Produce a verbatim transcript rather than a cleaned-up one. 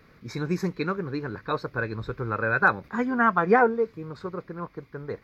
Y si nos dicen que no, que nos digan las causas para que nosotros las rebatamos. Hay una variable que nosotros tenemos que entender.